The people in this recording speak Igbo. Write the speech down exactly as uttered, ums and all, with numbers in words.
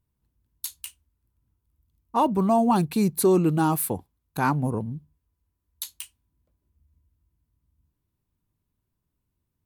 Ọ bụ n'ọnwa nke itoolu n'afọ ka a mụrụ m.